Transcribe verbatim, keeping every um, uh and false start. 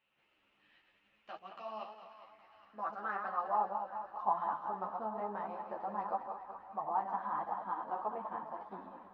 แต่ว่าก็บอกเจ้านายไปแล้วว่าขอหาคนมาเพิ่มได้ไหมแต่เจ้านายก็บอกว่าจะหาจะหาแล้วก็ไม่หาสักที